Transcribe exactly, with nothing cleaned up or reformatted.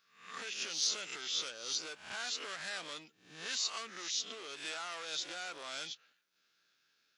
Christian Center says that Pastor Hammond misunderstood the I R S guidelines